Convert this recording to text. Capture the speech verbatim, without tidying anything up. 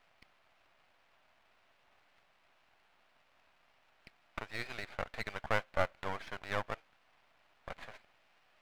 Because usually for taking the credit, that door should be open.